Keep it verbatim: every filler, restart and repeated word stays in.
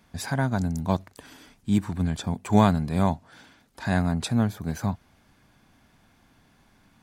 살아가는 것, 이 부분을 저, 좋아하는데요. 다양한 채널 속에서